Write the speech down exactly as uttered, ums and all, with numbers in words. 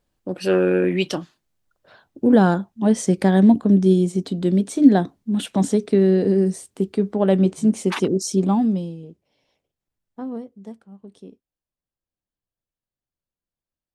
Donc, euh, huit ans. Oula, ouais, c'est carrément comme des études de médecine là. Moi, je pensais que euh, c'était que pour la médecine que c'était aussi lent, mais... Ah ouais, d'accord, ok.